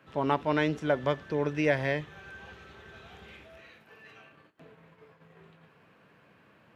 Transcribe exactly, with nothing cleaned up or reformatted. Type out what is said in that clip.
पौना पौना इंच लगभग तोड़ दिया है।